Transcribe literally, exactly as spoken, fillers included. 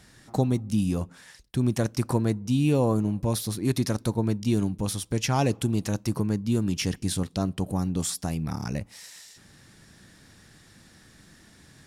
come Dio. Tu mi tratti come Dio in un posto, io ti tratto come Dio in un posto speciale, tu mi tratti come Dio, mi cerchi soltanto quando stai male.